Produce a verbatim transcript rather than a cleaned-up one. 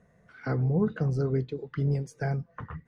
have more conservative opinions than